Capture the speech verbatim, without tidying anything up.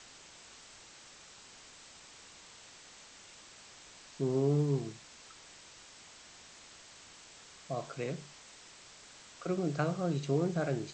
음. 아 그래요? 그러면 다가가기 좋은 사람이시